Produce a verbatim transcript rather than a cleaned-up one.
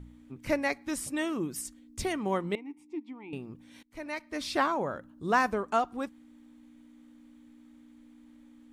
Connect the snooze, ten more minutes to dream. Connect the shower, lather up with